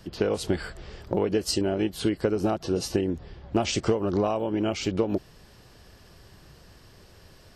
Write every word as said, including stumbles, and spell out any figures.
I to je osmeh ovoj deci na licu i kada znate da ste im našli krov nad glavom i našli dom.